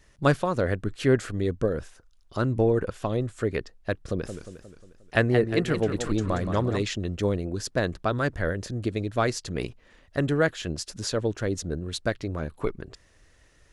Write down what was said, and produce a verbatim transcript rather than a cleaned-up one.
My father had procured for me a berth on board a fine frigate at Plymouth, and the and interval between my nomination and joining was spent by my parents in giving advice to me and directions to the several tradesmen respecting my equipment.